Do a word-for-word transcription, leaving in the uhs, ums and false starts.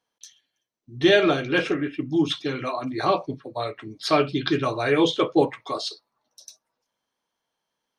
Derlei lächerliche Bußgelder an die Hafenverwaltung zahlt die Reederei aus der Portokasse.